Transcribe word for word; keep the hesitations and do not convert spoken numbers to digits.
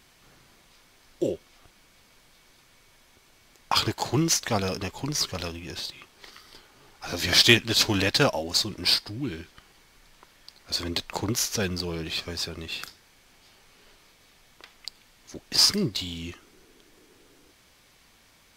Oh. Ach, eine Kunstgalerie, eine Kunstgalerie ist die. Also hier steht eine Toilette aus und ein Stuhl. Also wenn das Kunst sein soll, ich weiß ja nicht. Wo ist denn die?